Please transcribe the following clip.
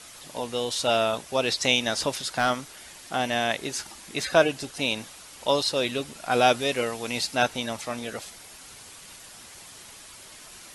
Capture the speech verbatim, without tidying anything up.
all those uh, water stain and soft scum, and uh, it's it's harder to clean. Also, it looks a lot better when it's nothing in front of your